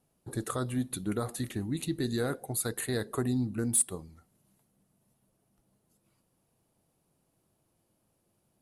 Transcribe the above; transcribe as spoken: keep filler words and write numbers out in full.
été traduite de l'article Wikipédia consacré à Colin Blunstone.